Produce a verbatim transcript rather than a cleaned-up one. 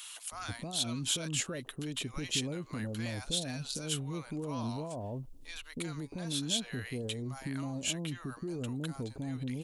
find some such recapitulation of my past as this will involve is becoming necessary to my own secure mental continuity.